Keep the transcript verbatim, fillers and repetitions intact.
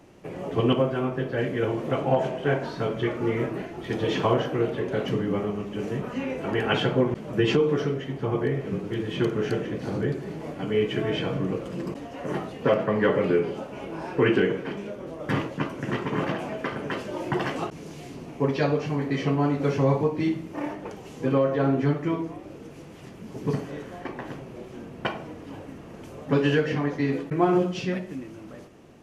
ধন্যবাদ জানাতে চাই এরকম একটা অফ ট্র্যাক সাবজেক্ট নিয়ে সে যে সাহস করেছে একটা ছবি বানানোর জন্য। আমি আশা করব দেশেও প্রশংসিত হবে এবং বিদেশেও প্রশংসিত হবে। আমি এই ছবির সাফল্য। তার সঙ্গে আপনাদের পরিচয়। পরিচালক সমিতির সম্মানিত সভাপতি দেলোয়ার জাহান ঝন্টু, প্রযোজক সমিতির নির্মাণ হচ্ছে